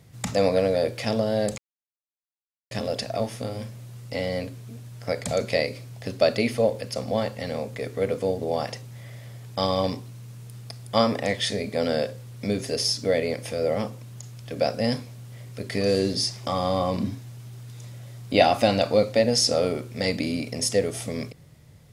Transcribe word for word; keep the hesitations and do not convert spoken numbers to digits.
Then we're going to go color, color to alpha, and click OK, because by default it's on white and it'll get rid of all the white. Um, I'm actually going to move this gradient further up to about there, because um, yeah, I found that worked better. So maybe instead of from